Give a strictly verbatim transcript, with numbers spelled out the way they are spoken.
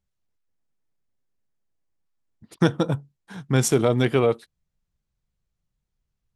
Mesela ne kadar?